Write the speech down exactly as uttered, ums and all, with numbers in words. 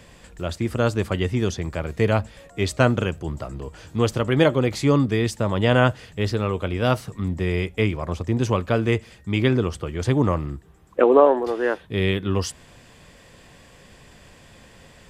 Las cifras de fallecidos en carretera están repuntando. Nuestra primera conexión de esta mañana es en la localidad de Eibar. Nos atiende su alcalde, Miguel de los Toyos. Egunon. Egunon, buenos días. Eh, los